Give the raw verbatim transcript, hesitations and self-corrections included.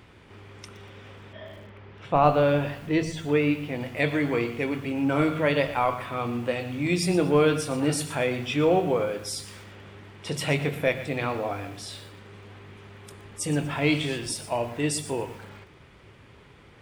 Father, this week and every week there would be no greater outcome than using the words on this page, your words, to take effect in our lives. It's in the pages of this book